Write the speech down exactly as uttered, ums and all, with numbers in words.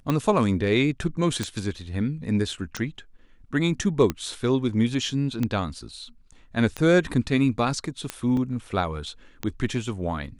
On the following day, Tutmosis visited him in this retreat, bringing two boats filled with musicians and dancers, and a third containing baskets of food and flowers with pitchers of wine.